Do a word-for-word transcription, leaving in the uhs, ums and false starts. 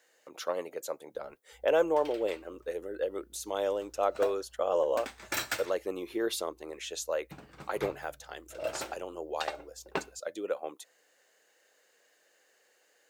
I'm trying to get something done. And I'm normal Wayne. I'm ever, ever smiling, tacos, tra-la-la. But, like, then you hear something and it's just like, I don't have time for this. I don't know why I'm listening to this. I do it at home, too.